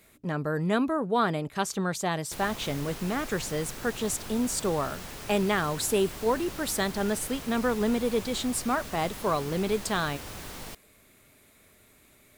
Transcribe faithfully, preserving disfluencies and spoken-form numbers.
Number number one in customer satisfaction with mattresses purchased in-store. And now save forty percent on the Sleep Number limited edition smart bed for a limited time.